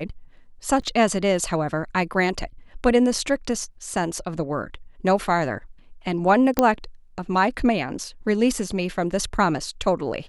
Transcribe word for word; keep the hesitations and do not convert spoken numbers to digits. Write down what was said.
Such as it is, however, I grant it, but in the strictest sense of the word, no farther, and one neglect of my commands releases me from this promise totally.